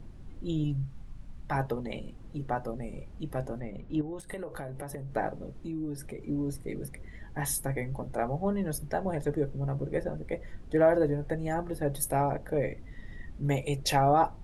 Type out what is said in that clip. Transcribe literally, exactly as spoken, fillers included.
Y patoné, y patoné, y patoné, y busque local para sentarnos, y busque, y busque, y busque, hasta que encontramos uno y nos sentamos, él se pidió como una hamburguesa, no sé qué. Yo la verdad, yo no tenía hambre, o sea, yo estaba que me echaba